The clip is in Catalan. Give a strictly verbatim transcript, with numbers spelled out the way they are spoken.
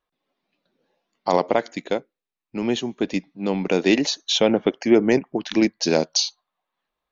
A la pràctica, només un petit nombre d'ells són efectivament utilitzats.